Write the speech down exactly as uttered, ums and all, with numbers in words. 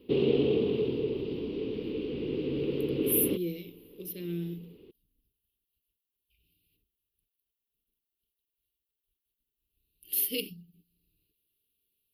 Sí, eh, o sea, sí.